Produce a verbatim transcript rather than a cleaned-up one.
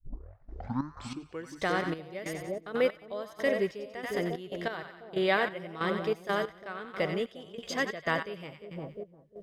Superstar में व्यस्त Amit Oscar विजेता संगीतकार ए आर रहमान के साथ काम करने की इच्छा जताते हैं।